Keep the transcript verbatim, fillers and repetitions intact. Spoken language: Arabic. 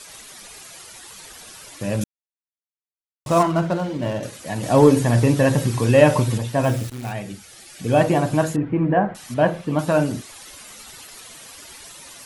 فاهم. مؤخرا مثلا آه، يعني اول سنتين ثلاثه في الكليه كنت بشتغل في تيم عادي. دلوقتي انا في نفس التيم ده، بس مثلا